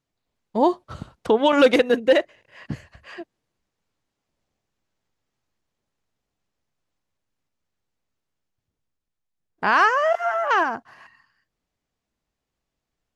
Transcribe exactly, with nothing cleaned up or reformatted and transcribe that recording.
어? 더 모르겠는데? 아!